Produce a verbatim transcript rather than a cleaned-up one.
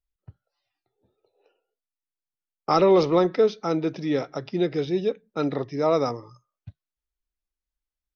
Ara les blanques han de triar a quina casella enretirar la dama.